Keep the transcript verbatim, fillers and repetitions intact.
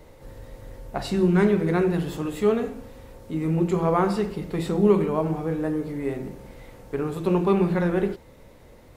Ha sido un año de grandes resoluciones y de muchos avances que estoy seguro que lo vamos a ver el año que viene. Pero nosotros no podemos dejar de ver